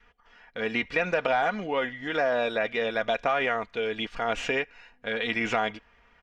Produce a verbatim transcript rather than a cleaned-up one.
Euh, les plaines d'Abraham, où a eu lieu la, la, la bataille entre les Français euh, et les Anglais.